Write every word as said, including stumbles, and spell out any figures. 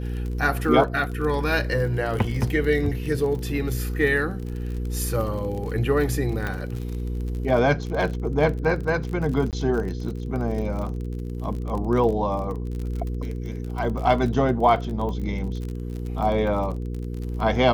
after yep. after all that, and now he's giving his old team a scare. So enjoying seeing that. Yeah, that's that's that that that's been a good series. It's been a uh, a, a real. Uh, I've I've enjoyed watching those games. I uh, I have